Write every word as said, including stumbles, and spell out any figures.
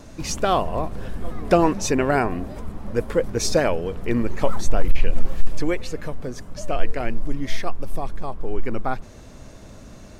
We start dancing around the the cell in the cop station, to which the coppers started going, "Will you shut the fuck up or we're going to back..."